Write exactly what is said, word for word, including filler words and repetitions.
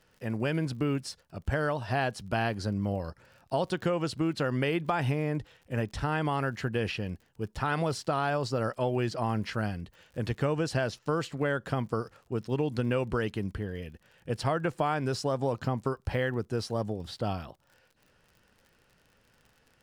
and women's boots, apparel, hats, bags, and more. Altacovis boots are made by hand in a time-honored tradition with timeless styles that are always on trend. And Tecovas has first wear comfort with little to no break-in period. It's hard to find this level of comfort paired with this level of style.